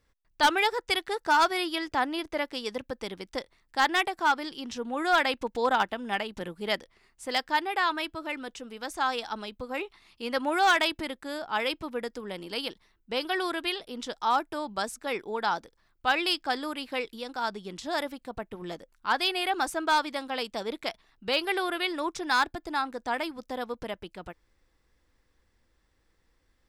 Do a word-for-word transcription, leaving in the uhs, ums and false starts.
தமிழகத்திற்கு காவிரியில் தண்ணீர் திறக்க எதிர்ப்பு தெரிவித்து கர்நாடகாவில் இன்று முழு அடைப்பு போராட்டம் நடைபெறுகிறது. சில கன்னட அமைப்புகள் மற்றும் விவசாய அமைப்புகள் இந்த முழு அடைப்பிற்கு அழைப்பு விடுத்துள்ள நிலையில் பெங்களூருவில் இன்று ஆட்டோ, பஸ்கள் ஓடாது, பள்ளி, கல்லூரிகள் இயங்காது என்று அறிவிக்கப்பட்டுள்ளது. அதே நேரம் அசம்பாவிதங்களை தவிர்க்க பெங்களூருவில் நூற்று நாற்பத்தி நான்கு தடை உத்தரவு பிறப்பிக்கப்பட்டது.